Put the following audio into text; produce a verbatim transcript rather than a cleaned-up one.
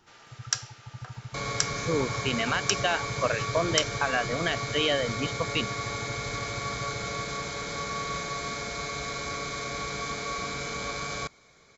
Su cinemática corresponde a la de una estrella del disco fino.